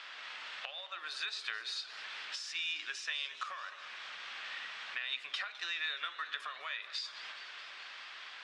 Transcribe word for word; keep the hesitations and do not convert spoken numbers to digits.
all the resistors see the same current. Now you can calculate it a number of different ways.